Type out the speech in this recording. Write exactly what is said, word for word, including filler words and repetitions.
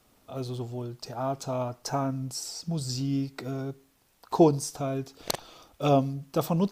also sowohl Theater, Tanz, Musik, äh, Kunst halt. Ähm, davon nutze